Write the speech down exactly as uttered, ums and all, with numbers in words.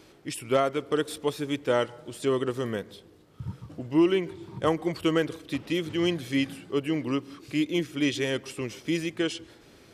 estudada para que se possa evitar o seu agravamento. O bullying é um comportamento repetitivo de um indivíduo ou de um grupo que infligem agressões físicas,